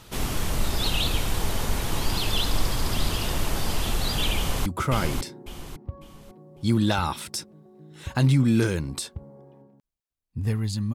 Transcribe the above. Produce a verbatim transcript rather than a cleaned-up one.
You cried, you laughed, and you learned. There is a